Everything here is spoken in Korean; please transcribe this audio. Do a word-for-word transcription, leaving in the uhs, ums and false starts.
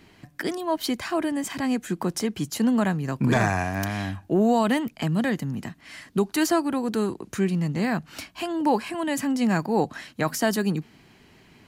끊임없이 타오르는 사랑의 불꽃을 비추는 거라 믿었고요. 네. 오월은 에메랄드입니다. 녹조석으로도 불리는데요. 행복, 행운을 상징하고 역사적인